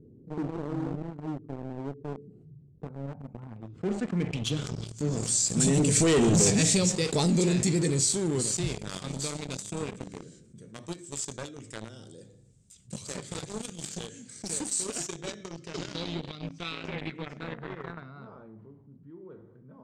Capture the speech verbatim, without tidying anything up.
Forse come pigiama. Forse. Ma neanche quello. Quando non ti vede nessuno. Sì, no, quando dormi da solo. Ma poi fosse bello il canale. Cioè, uno dice, cioè, fosse bello il canale. Voglio vantare di guardare quel canale. No, in più, no.